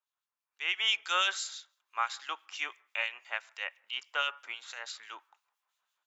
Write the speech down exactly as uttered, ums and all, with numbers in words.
Baby girls must look cute and have that little princess look.